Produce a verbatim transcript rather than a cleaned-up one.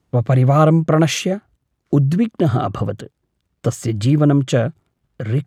स्वपरिवारं प्रणश्य उद्विग्नः अभवत्, तस्य जीवनं च रिक्तम्।